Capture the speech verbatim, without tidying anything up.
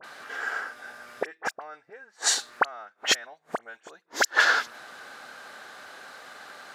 it on his uh, channel eventually.